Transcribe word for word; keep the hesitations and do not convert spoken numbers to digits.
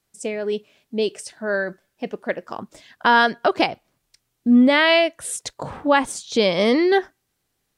necessarily makes her hypocritical. Um, okay. Next question.